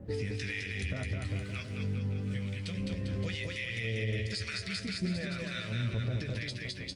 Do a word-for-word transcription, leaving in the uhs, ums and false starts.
Presidente de... No, no, no, no, no. Oye, oye, esta semana tuviste una importante entrevista.